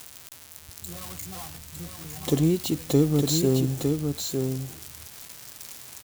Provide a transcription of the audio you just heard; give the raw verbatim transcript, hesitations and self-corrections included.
третий твц